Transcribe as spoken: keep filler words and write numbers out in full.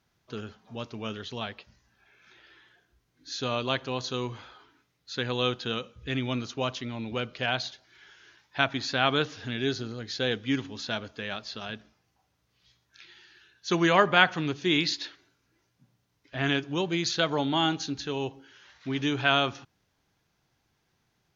the what the weather's like. So I'd like to also say hello to anyone that's watching on the webcast. Happy Sabbath, and it is, like I say, a beautiful Sabbath day outside. So we are back from the feast, and it will be several months until we do have